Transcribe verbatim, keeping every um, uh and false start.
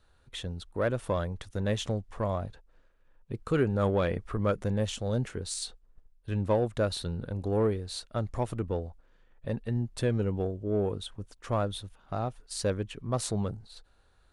actions gratifying to the national pride. It could in no way promote the national interests. It involved us in inglorious, unprofitable, and interminable wars with tribes of half-savage Mussulmans.